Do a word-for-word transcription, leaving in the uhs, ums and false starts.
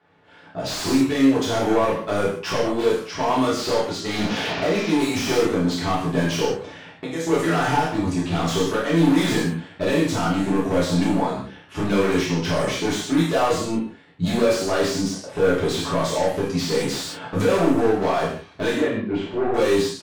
Uh, sleeping, which I have a lot of uh, trouble with, trauma, self-esteem, anything that you share with them is confidential. And guess what? If you're not happy with your counselor for any reason, at any time you can request a new one for no additional charge. There's three thousand U S licensed therapists across all fifty states, available worldwide. And again, there's four ways